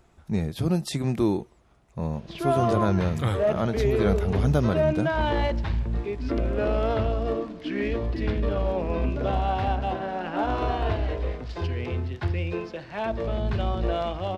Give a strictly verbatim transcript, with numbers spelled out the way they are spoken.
네, 저는 지금도 어, 소주 한잔 하면 네. 아는 친구들이랑 당구 한단 말입니다.